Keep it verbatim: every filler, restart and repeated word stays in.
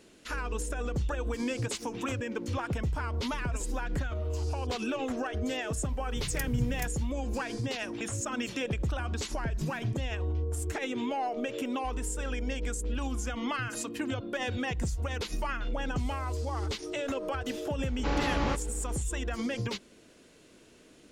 How to celebrate with niggas for real in the block and pop models. Like I'm all alone right now. Somebody tell me now, move right now. It's sunny day, the cloud is quiet right now. K M R making all these silly niggas lose their mind. Superior bad Mac is rare to find. When I'm out, ain't nobody pulling me down. Once I say that make the